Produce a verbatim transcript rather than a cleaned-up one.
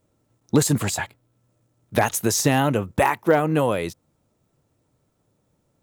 Listen for a sec. That's the sound of background noise.